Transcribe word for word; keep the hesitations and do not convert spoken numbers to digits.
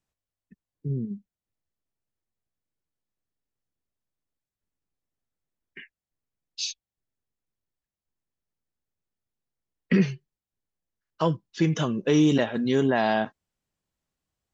Ừ. Không, phim Thần Y là hình như là